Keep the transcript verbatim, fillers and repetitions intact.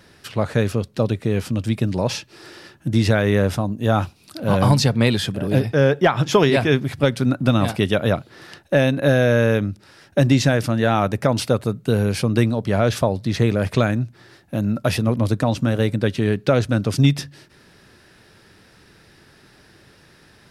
Verslaggever dat ik van het weekend las. Die zei van ja... Uh, Hans-Jaap Melissen bedoel je? Uh, uh, ja, sorry, ja. ik uh, gebruikte de naam ja. verkeerd. Ja, ja. En, uh, en die zei van ja, de kans dat het, uh, zo'n ding op je huis valt, die is heel erg klein. En als je dan ook nog de kans mee rekent dat je thuis bent of niet...